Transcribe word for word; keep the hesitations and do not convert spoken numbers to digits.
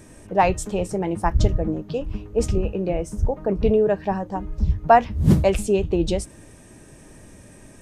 Rights थे इसे manufacture करने के, इसलिए इंडिया इसको कंटिन्यू रख रहा था। पर एल सी ए तेजस